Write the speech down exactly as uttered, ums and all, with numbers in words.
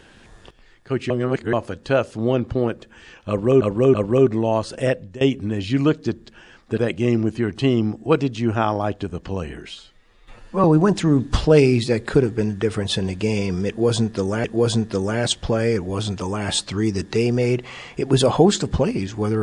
Coach Young off a tough one-point uh, road a road a road loss at Dayton. As you looked at to that game with your team, what did you highlight to the players? Well, we went through plays that could have been a difference in the game. It wasn't the la- it wasn't the last play. It wasn't the last three that they made. It was a host of plays, whether